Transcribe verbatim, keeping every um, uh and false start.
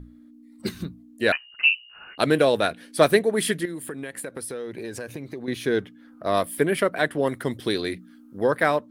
Yeah, I'm into all that. So I think what we should do for next episode is I think that we should uh, finish up Act One completely, work out